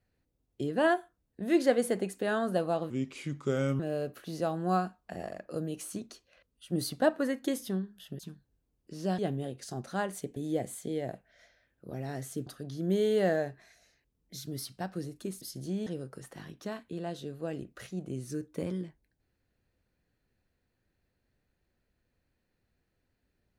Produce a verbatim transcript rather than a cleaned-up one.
Eva, vu que j'avais cette expérience d'avoir vécu quand même euh, plusieurs mois euh, au Mexique, je me suis pas posé de questions. Je me suis dit, j'arrive Amérique centrale, c'est un pays assez, euh, voilà, assez entre guillemets. Euh, je me suis pas posé de questions. Je me suis dit, j'arrive au Costa Rica et là je vois les prix des hôtels.